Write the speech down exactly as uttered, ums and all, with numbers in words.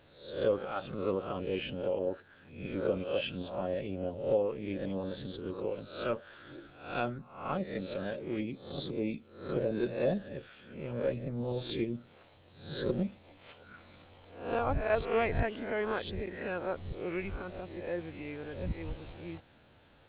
still at gorilla foundation dot org if you've got any questions via email, or indeed anyone listening to the recording. So um, I think uh, we possibly could end it there. If you have anything more to discuss me. No, okay, that's great. Thank you very much. I think uh, that's a really fantastic overview, and I definitely want to use